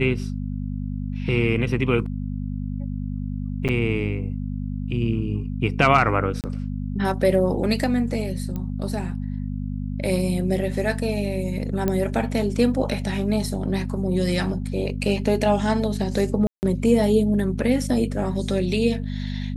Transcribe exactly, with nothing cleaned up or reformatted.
eh, en ese tipo de eh, y, y está bárbaro eso. Ajá, pero únicamente eso. O sea, eh, me refiero a que la mayor parte del tiempo estás en eso. No es como yo, digamos, que, que estoy trabajando, o sea, estoy como metida ahí en una empresa y trabajo todo el día.